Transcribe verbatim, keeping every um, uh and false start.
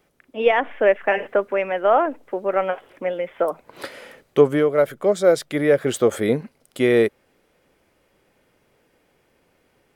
Γεια σου, ευχαριστώ που είμαι εδώ, που μπορώ να σας μιλήσω. Το βιογραφικό σας, κυρία Χριστοφή, και